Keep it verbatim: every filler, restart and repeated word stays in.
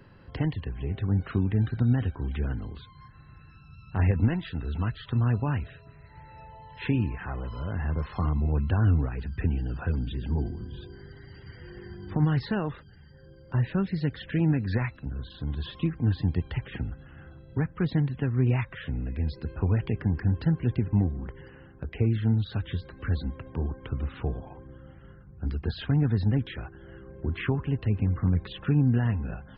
tentatively to intrude into the medical journals. I had mentioned as much to my wife. She, however, had a far more downright opinion of Holmes's moves. For myself, I felt his extreme exactness and astuteness in detection represented a reaction against the poetic and contemplative mood occasions such as the present brought to the fore, and that the swing of his nature would shortly take him from extreme languor